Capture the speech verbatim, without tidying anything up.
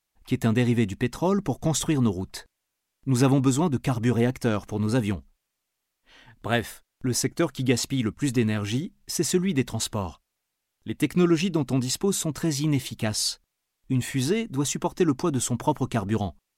qui est un dérivé du pétrole, pour construire nos routes. Nous avons besoin de carburéacteurs pour nos avions. Bref, le secteur qui gaspille le plus d'énergie, c'est celui des transports. Les technologies dont on dispose sont très inefficaces. Une fusée doit supporter le poids de son propre carburant.